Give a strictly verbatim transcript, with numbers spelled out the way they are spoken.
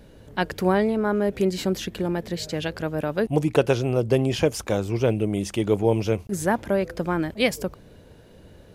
Aktualnie mamy pięćdziesiąt trzy kilometry ścieżek rowerowych. Mówi Katarzyna Deniszewska z Urzędu Miejskiego w Łomży. Zaprojektowane jest to